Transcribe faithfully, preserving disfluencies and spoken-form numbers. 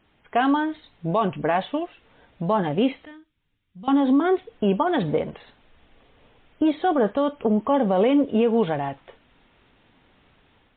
cames, bons braços, bona vista, bones mans i bones dents. I sobretot un cor valent i agosarat.